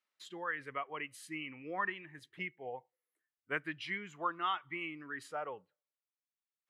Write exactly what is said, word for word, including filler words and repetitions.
stories about what he'd seen, warning his people that the Jews were not being resettled.